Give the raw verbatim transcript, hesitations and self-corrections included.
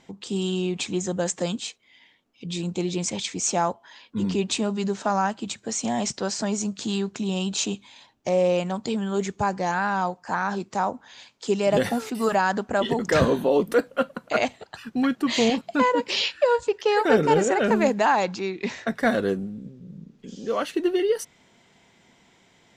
o que utiliza bastante de inteligência artificial, hum. e que eu tinha ouvido falar que, tipo assim, ah, situações em que o cliente é, não terminou de pagar o carro e tal, que ele era é. configurado para voltar. E o carro volta. É. Muito bom. Era, eu fiquei, eu cara, cara, será é... que é verdade? Ah, cara, eu acho que deveria ser.